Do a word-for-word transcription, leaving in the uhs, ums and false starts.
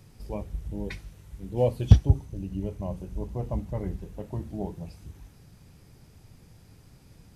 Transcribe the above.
Вот двадцать штук или девятнадцать вот в этом корыте такой плотности.